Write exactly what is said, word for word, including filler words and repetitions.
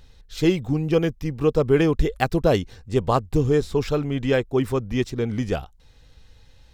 সেই গুঞ্জনের তীব্রতা বেড়ে ওঠে এতটাই যে বাধ্য হয়ে সোশ্যাল মিডিয়ায় কৈফিয়ত দিয়েছিলেন লিজা